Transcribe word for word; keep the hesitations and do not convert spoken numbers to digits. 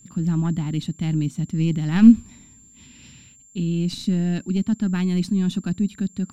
hozzá a madár és a természetvédelem. És uh, ugye Tatabányán is nagyon sokat ügyködtök